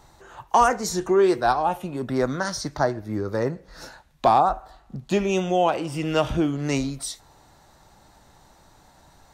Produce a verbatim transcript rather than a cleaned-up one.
I disagree with that. I think it would be a massive pay-per-view event. But Dillian Whyte is in the Who Needs